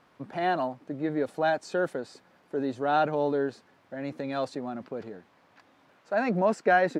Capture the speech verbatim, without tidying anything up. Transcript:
panel to give you a flat surface for these rod holders or anything else you want to put here. So I think most guys who